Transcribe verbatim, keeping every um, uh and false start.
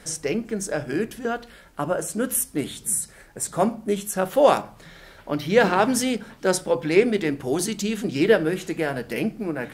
des Denkens erhöht wird, aber es nützt nichts. Es kommt nichts hervor. Und hier haben Sie das Problem mit dem Positiven. Jeder möchte gerne denken und